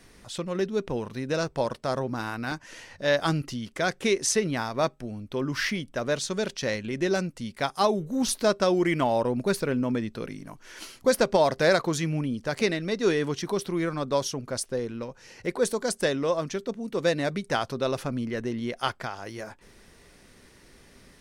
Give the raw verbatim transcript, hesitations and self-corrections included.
Sono le due torri della porta romana eh, antica che segnava appunto l'uscita verso Vercelli dell'antica Augusta Taurinorum, questo era il nome di Torino. Questa porta era così munita che nel Medioevo ci costruirono addosso un castello e questo castello a un certo punto venne abitato dalla famiglia degli Acaia.